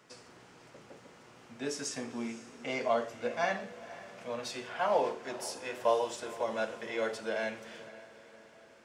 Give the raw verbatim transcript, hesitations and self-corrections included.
This is simply A R to the N. If you want to see how it's, it follows the format of A R to the N,